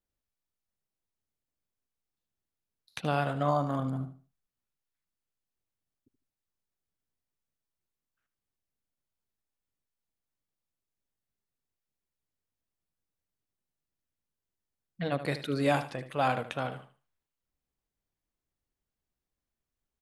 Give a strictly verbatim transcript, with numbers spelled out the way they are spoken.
Claro, no, no, no. En lo que estudiaste, claro, claro.